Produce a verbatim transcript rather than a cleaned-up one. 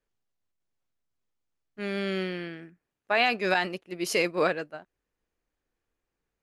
Hmm. Baya güvenlikli bir şey bu arada.